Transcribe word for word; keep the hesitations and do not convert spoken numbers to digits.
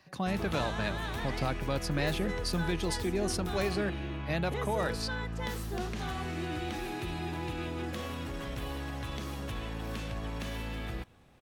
client development. We'll talk about some Azure, some Visual Studio, some Blazor, and of course,